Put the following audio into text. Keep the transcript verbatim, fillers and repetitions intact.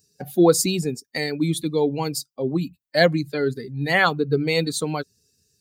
four seasons, and we used to go once a week, every Thursday. Now the demand is so much.